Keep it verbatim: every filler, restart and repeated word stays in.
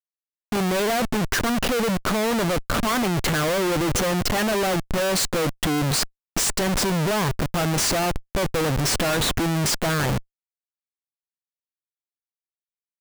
He made out the truncated cone of a conning tower with its antenna-like periscope tubes, stenciled black upon the soft purple of the star-strewn sky.